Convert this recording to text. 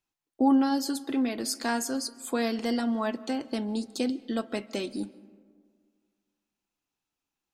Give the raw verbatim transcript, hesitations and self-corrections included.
Uno de sus primeros casos fue el de la muerte de Miquel Lopetegui.